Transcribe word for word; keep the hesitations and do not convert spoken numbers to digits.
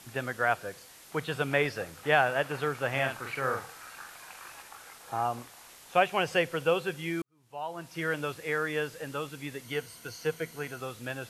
demographics, which is amazing. Yeah, that deserves a hand yeah, for, for sure. sure. Um, so I just want to say, for those of you who volunteer in those areas and those of you that give specifically to those ministries,